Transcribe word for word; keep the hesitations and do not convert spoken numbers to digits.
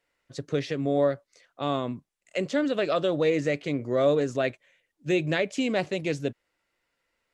to push it more. Um, in terms of like other ways that can grow is like the Ignite team, I think is the